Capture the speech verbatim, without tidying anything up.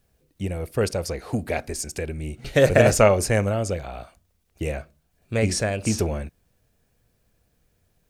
you know, at first I was like, who got this instead of me? But then I saw it was him, and I was like, ah, oh, yeah. Makes he's, sense. He's the one.